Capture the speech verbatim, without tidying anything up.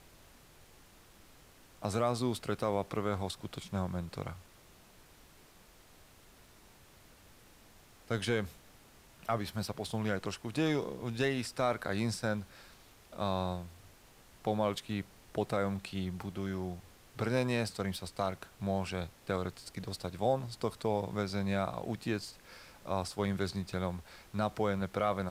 A zrazu stretáva prvého skutočného mentora. Takže, aby sme sa posunuli aj trošku v deji, v deji Stark a Ysene uh, pomaličky potajomky budujú brnenie, s ktorým sa Stark môže teoreticky dostať von z tohto väzenia a utiecť uh, svojim väzniteľom, napojené práve na